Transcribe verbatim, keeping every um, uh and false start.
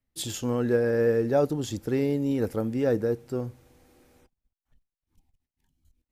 Ci sono gli, gli autobus, i treni, la tranvia, hai detto?